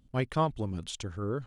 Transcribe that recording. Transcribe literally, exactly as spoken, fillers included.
My compliments to her.